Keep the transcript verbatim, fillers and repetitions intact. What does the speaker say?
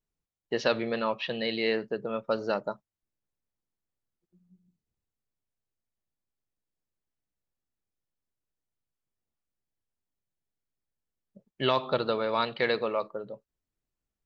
जैसे अभी मैंने ऑप्शन नहीं लिए होते तो मैं फंस जाता। लॉक कर दो भाई, वानखेड़े को लॉक कर दो।